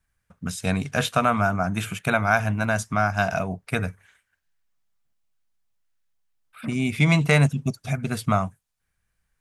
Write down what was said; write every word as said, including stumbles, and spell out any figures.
بس يعني قشطة، انا ما, ما عنديش مشكلة معاها ان انا اسمعها او كده. في في مين تاني طب كنت بتحب تسمعه؟